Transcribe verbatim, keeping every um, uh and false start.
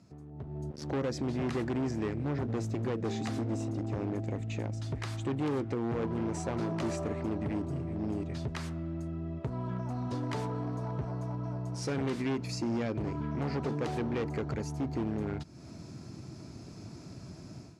Скорость медведя-гризли может достигать до шестидесяти километров в час, что делает его одним из самых быстрых медведей в мире. Сам медведь всеядный, может употреблять как растительную,